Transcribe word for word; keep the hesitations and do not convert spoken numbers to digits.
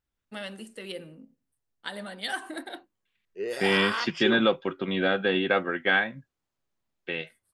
Me vendiste bien Alemania. Eh, ¡Ah, si tienes chu! la oportunidad de ir a Berghain, ve.